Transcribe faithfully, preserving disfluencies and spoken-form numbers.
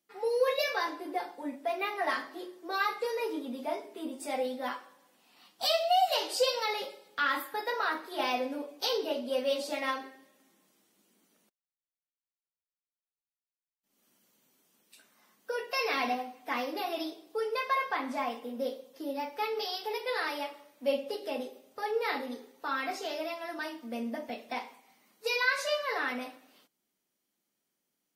മൂല്യവർദ്ധിത ഉൽപ്പന്നങ്ങളാക്കി മാറ്റുന്ന രീതികൾ തിരിച്ചറിയുക എന്നീ ലക്ഷ്യങ്ങളെ ആസ്പദമാക്കിയായിരുന്നു എന്റെ ഗവേഷണം. കുട്ടനാട്, കൈനഗരി, പുന്നപ്പറ പഞ്ചായത്തിന്റെ കിഴക്കൻ മേഖലകളായ വെട്ടിക്കരി, പൊന്നാതിരി പാടശേഖരങ്ങളുമായി ബന്ധപ്പെട്ട് ജലാശയങ്ങളാണ്